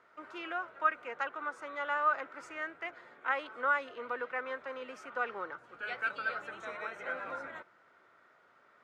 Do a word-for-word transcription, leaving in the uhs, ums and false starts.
Tranquilos, porque tal como ha señalado el presidente, hay, no hay involucramiento en ilícito alguno. ¿Usted descarta la persecución política?